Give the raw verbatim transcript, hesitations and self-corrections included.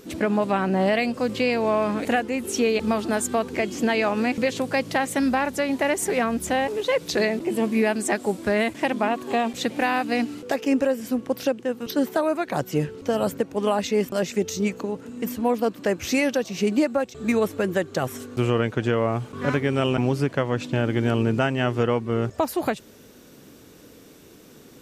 Promowane rękodzieło, tradycje, można spotkać znajomych, wyszukać czasem bardzo interesujące rzeczy. Zrobiłam zakupy, herbatka, przyprawy. Takie imprezy są potrzebne przez całe wakacje. Teraz te Podlasie jest na świeczniku, więc można tutaj przyjeżdżać i się nie bać, miło spędzać czas. Dużo rękodzieła, regionalna muzyka właśnie, regionalne dania, wyroby. Posłuchać